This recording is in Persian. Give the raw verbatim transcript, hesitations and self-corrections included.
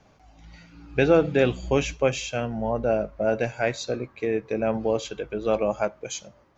بذار دلخوش باشم مادر، بعد هشت ساله که دلم باز شده، بذار راحت باشم.